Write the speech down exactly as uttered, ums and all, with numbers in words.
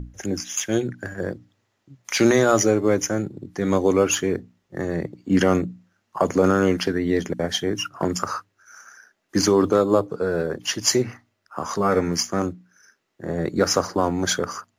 üçün Güney Azərbaycan demək olar ki, İran adlanan ölkədə yerləşir. Ancaq biz orada lap kiçik haqlarımızdan yasaqlanmışıq.